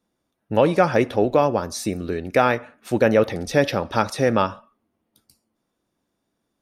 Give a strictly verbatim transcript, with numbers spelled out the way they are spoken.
我依家喺土瓜灣禪聯街，附近有停車場泊車嗎